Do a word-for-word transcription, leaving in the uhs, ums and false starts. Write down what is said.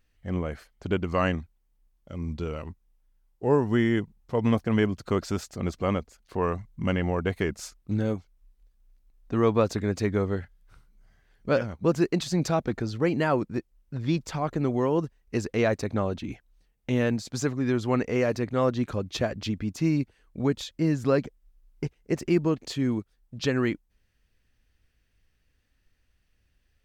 in life, to the divine, and um, or we probably not going to be able to coexist on this planet for many more decades. No, the robots are going to take over. But yeah. Well, it's an interesting topic because right now the, the talk in the world is A I technology, and specifically there's one A I technology called ChatGPT, which is like it's able to generate